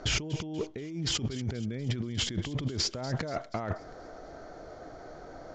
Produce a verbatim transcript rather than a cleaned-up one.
Choto, ex-superintendente do Instituto, destaca a